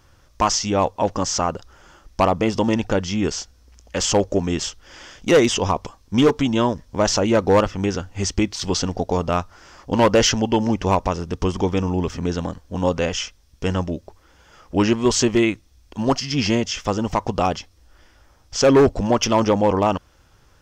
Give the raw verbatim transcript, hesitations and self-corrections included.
parcial alcançada. Parabéns, Domênica Dias. É só o começo. E é isso, rapa. Minha opinião vai sair agora, firmeza. Respeito se você não concordar. O Nordeste mudou muito, rapaziada, depois do governo Lula, firmeza, mano. O Nordeste, Pernambuco. Hoje você vê um monte de gente fazendo faculdade. Cê é louco, um monte lá onde eu moro lá.